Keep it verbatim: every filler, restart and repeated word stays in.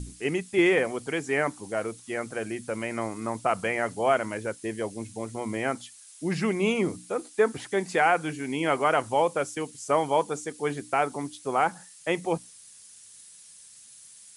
M T é outro exemplo, garoto que entra ali também não, não tá bem agora, mas já teve alguns bons momentos. O Juninho, tanto tempo escanteado, o Juninho agora volta a ser opção, volta a ser cogitado como titular. É importante